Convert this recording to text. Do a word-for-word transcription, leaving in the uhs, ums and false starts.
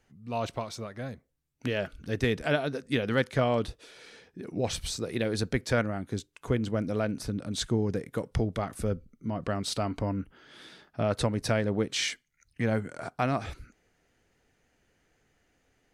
large parts of that game. Yeah, they did. And, uh, you know, the red card, Wasps, you know, it was a big turnaround because Quins went the length and, and scored. It got pulled back for Mike Brown's stamp on uh, Tommy Taylor, which, you know, and I,